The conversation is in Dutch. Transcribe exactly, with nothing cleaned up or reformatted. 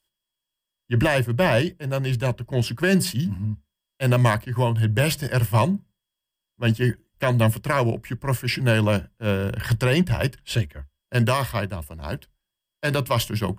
Je blijft erbij en dan is dat de consequentie. Mm-hmm. En dan maak je gewoon het beste ervan. Want je kan dan vertrouwen op je professionele uh, getraindheid. Zeker. En daar ga je dan vanuit. En dat was dus ook